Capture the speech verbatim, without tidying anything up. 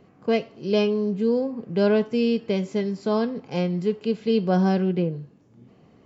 Kwek Leng Joo Dorothy Tessensohn and Zulkifli Baharudin